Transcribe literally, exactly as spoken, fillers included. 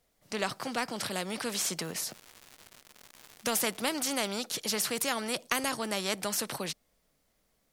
de leur combat contre la mucoviscidose. Dans cette même dynamique, j'ai souhaité emmener Anna Ronayet dans ce projet.